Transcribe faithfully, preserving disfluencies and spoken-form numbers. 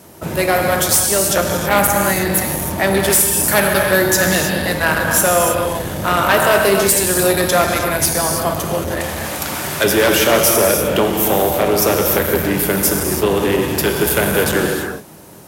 They got a bunch of steals jumping passing lanes, and we just kind of looked very timid in that. So uh, I thought they just did a really good job making us feel uncomfortable tonight. As you have shots that don't fall, how does that affect the defense and the ability to defend as you're